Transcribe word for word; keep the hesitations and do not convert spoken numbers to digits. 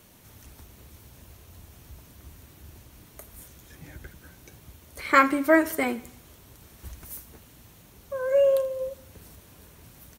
Happy birthday. Happy birthday.